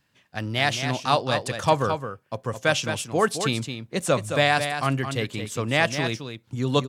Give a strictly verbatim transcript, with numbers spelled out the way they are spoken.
a national, a national outlet, outlet to cover, to cover a professional, a professional sports, sports team, team, it's a, it's vast, a vast undertaking. undertaking. So naturally, so naturally you look